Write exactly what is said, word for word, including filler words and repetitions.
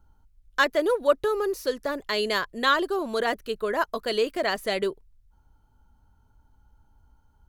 అతను ఒట్టోమన్ సుల్తాన్ అయిన నాలుగవ మురాద్కి కూడా ఒక లేఖ రాశాడు.